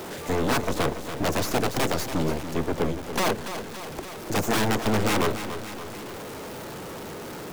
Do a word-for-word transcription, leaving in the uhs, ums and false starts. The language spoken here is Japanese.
えー、ようこそ目指している人が好きよっていうことを言って、雑談のこの部屋に